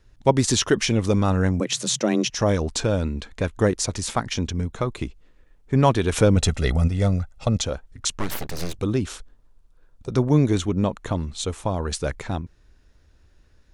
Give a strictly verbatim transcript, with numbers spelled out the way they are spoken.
Bobby's description of the manner in which the strange trail turned gave great satisfaction to Mukoki, who nodded affirmatively when the young hunter expressed it as his belief that the Woongas would not come so far as their camp.